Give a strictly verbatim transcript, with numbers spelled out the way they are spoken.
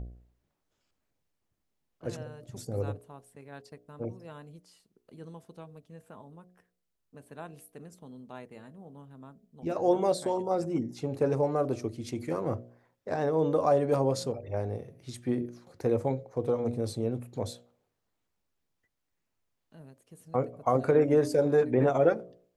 Açmak Ee, çok güzel bir istemedim. tavsiye gerçekten bu. Evet. Yani hiç yanıma fotoğraf makinesi almak mesela listemin sonundaydı yani. Onu hemen Ya notlarıma olmazsa olmaz kaydedeceğim. değil. Şimdi telefonlar da çok iyi çekiyor ama yani onun da ayrı bir havası var. Yani hiçbir telefon fotoğraf makinesinin yerini tutmaz. Evet, kesinlikle An- Ankara'ya katılıyorum buna. gelirsen de beni ara.